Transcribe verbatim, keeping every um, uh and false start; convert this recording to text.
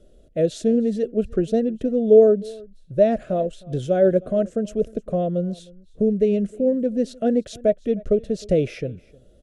As soon as it was presented to the Lords, that House desired a conference with the Commons, whom they informed of this unexpected protestation.